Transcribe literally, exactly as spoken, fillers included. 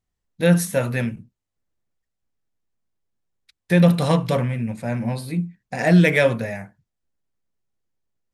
تقدر تستخدمه، تقدر تهدر منه، فاهم قصدي؟ اقل جودة يعني.